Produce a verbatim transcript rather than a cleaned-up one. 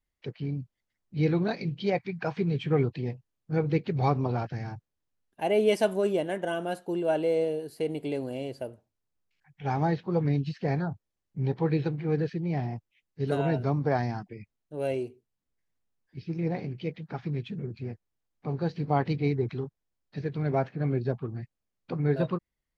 क्योंकि ये लोग ना, इनकी एक्टिंग काफी नेचुरल होती है, मतलब देख के बहुत मजा आता है यार। अरे ये सब वही है ना, ड्रामा स्कूल वाले से निकले हुए हैं ये सब। ड्रामा स्कूल में मेन चीज क्या है ना, नेपोटिज्म की वजह से नहीं आए हैं, ये लोग अपने हाँ दम पे आए हैं यहाँ पे। वही। इसीलिए ना इनकी एक्टिंग काफी नेचुरल होती है। पंकज त्रिपाठी के ही देख लो, जैसे तुमने बात की ना मिर्जापुर में, तो हाँ मिर्जापुर